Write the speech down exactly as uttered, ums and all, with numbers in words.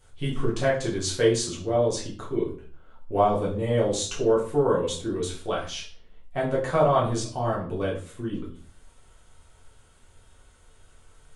He protected his face as well as he could, while the nails tore furrows through his flesh, and the cut on his arm bled freely.